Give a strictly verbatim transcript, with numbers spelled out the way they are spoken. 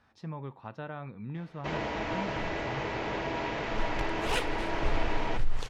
같이 먹을 과자랑 음료수 하나씩